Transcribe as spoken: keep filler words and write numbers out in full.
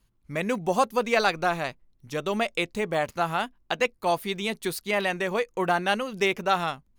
ਮੈਨੂੰ ਬਹੁਤ ਵਧੀਆ ਲੱਗਦਾ ਹੈ ਜਦੋਂ ਮੈਂ ਇੱਥੇ ਬੈਠਦਾ ਹਾਂ ਅਤੇ ਕੌਫੀ ਦੀਆਂ ਚੁਸਕੀਆਂ ਲੈਂਦੇ ਹੋਏ ਉਡਾਣਾਂ ਨੂੰ ਦੇਖਦਾ ਹਾਂ।